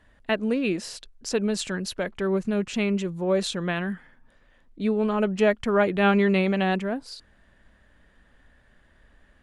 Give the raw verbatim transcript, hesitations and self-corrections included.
"At least," said Mister Inspector, with no change of voice or manner, "you will not object to write down your name and address?"